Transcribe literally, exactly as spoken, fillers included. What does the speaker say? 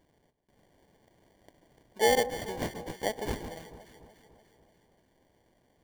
Город Хрустов, десятый сезон.